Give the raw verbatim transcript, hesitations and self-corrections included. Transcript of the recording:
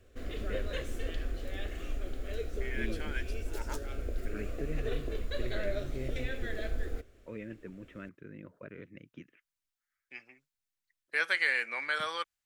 Pero la historia es la misma, la historia es la misma que... Obviamente mucho más entretenido jugar el Snake Eater. Uh-huh. Fíjate que no me he dado